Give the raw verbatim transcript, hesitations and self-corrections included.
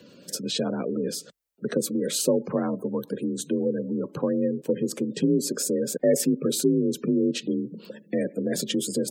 to the shout-out list because we are so proud of the work that he is doing, and we are praying for his continued success as he pursues his P H D at the Massachusetts